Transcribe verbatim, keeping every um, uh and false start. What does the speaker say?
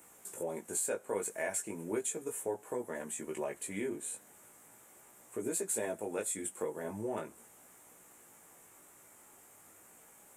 point, the Set Pro is asking which of the four programs you would like to use. For this example, let's use program one.